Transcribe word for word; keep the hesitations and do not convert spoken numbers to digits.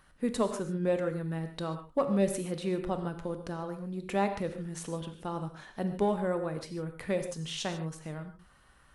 Who talks of murdering a mad dog? What mercy had you upon my poor darling when you dragged her from her slaughtered father and bore her away to your accursed and shameless harem?